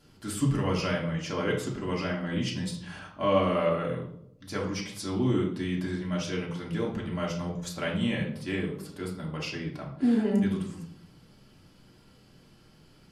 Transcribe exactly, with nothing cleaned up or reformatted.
Ты суперуважаемый человек, суперуважаемая личность, тебя в ручки целуют, и ты занимаешься реально крутым делом, поднимаешь науку в стране, те, соответственно, большие там mm-hmm. идут в